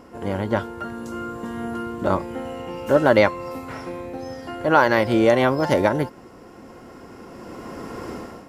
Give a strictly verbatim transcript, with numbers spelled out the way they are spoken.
Đẹp đấy chưa? Đó, rất là đẹp. Cái loại này thì anh em có thể gắn được